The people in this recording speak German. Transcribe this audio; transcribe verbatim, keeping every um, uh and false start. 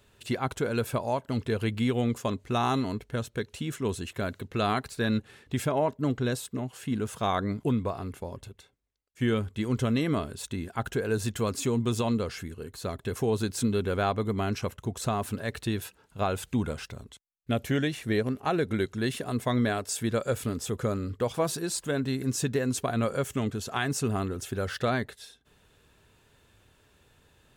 Die aktuelle Verordnung der Regierung von Plan- und Perspektivlosigkeit geplagt, denn die Verordnung lässt noch viele Fragen unbeantwortet. Für die Unternehmer ist die aktuelle Situation besonders schwierig, sagt der Vorsitzende der Werbegemeinschaft Cuxhaven Active, Ralf Duderstadt. Natürlich wären alle glücklich, Anfang März wieder öffnen zu können. Doch was ist, wenn die Inzidenz bei einer Öffnung des Einzelhandels wieder steigt?